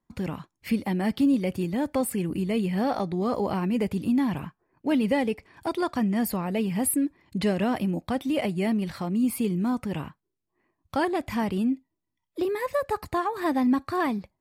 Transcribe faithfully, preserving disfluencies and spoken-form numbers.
في الأماكن التي لا تصل إليها أضواء أعمدة الإنارة، ولذلك أطلق الناس عليها اسم جرائم قتل أيام الخميس الماطرة. قالت هارين: لماذا تقطع هذا المقال؟